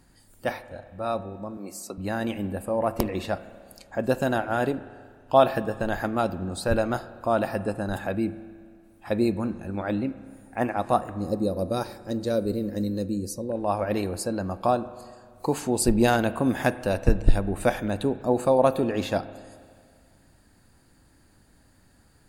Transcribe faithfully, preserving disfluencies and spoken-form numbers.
تحت باب ضم الصبيان عند فورة العشاء. حدثنا عارم قال حدثنا حماد بن سلمة قال حدثنا حبيب حبيب المعلم عن عطاء بن أبي رباح عن جابر عن النبي صلى الله عليه وسلم قال: كفوا صبيانكم حتى تذهب فحمة أو فورة العشاء.